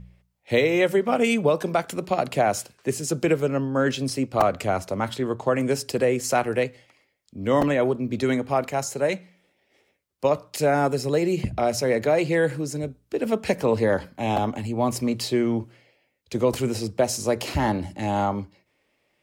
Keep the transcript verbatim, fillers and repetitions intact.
Hey everybody, welcome back to the podcast. This is a bit of an emergency podcast. I'm actually recording this today, Saturday. Normally I wouldn't be doing a podcast today, but uh, there's a lady, uh, sorry, a guy here who's in a bit of a pickle here, um, and he wants me to to go through this as best as I can. Um,